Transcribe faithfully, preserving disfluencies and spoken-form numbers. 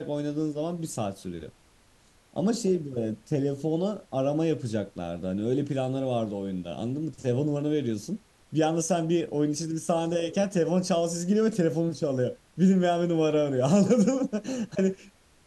oynadığın zaman bir saat sürüyor. Ama şey böyle telefona arama yapacaklardı. Hani öyle planları vardı oyunda. Anladın mı? Telefon numaranı veriyorsun. Bir anda sen bir oyun içinde bir sahnedeyken telefon çalsız geliyor ve telefonun çalıyor. Bilinmeyen bir numara arıyor. Anladın mı? Hani